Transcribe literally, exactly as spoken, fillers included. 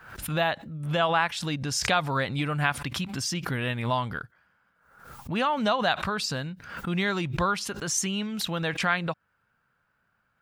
that they'll actually discover it and you don't have to keep the secret any longer. We all know that person who nearly bursts at the seams when they're trying to